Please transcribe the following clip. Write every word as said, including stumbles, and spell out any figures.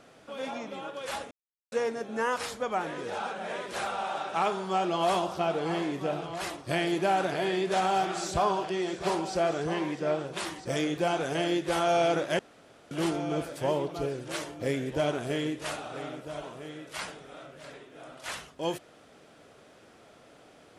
بگیرید ذهنت نقش ببنده. اول آخر حیدر حیدر حیدر ساقی کوثر حیدر حیدر حیدر علوم فاتح حیدر حیدر حیدر حیدر